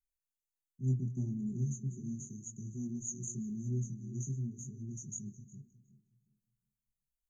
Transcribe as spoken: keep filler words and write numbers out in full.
Lo que terminarás conferencias, talleres y seminarios en diversas universidades y científicas.